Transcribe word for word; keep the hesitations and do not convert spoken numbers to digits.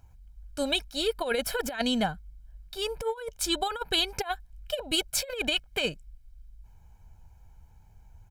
তুমি কি করেছো জানি না, কিন্তু ওই চিবনো পেনটা কি বিচ্ছিরি দেখতে!